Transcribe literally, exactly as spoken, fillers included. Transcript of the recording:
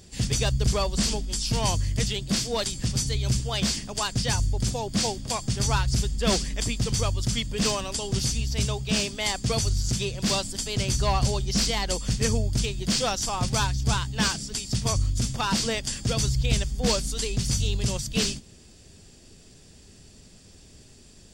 Big up the brothers smoking strong and drinking forty, but stay on point and watch out for po-po, pump the rocks for dough. And beat them brothers creeping on a load of streets, ain't no game, mad brothers is getting bust. If it ain't God or your shadow, then who can you trust? Hard rocks, rock knots, so these punks who pop lip, brothers can't afford, so they be scheming on skinny